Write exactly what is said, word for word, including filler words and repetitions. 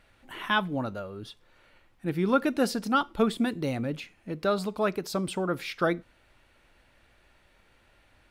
have one of those. And if you look at this, it's not post mint damage. It does look like it's some sort of strike.